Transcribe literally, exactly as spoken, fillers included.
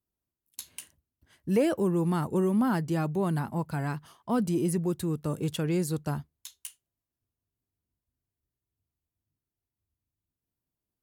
Lee oroma oroma a dị abụọ na ọkara, ọ dị ezigbote ụtọ, ị chọrọ ịzụta?